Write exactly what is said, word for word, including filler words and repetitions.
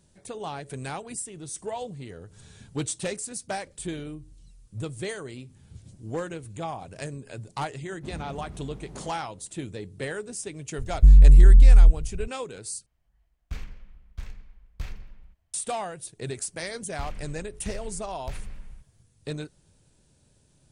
to life, and now we see the scroll here, which takes us back to the very Word of God. And I, here again, I like to look at clouds too. They bear the signature of God. And here again, I want you to notice, it starts, it expands out, and then it tails off in the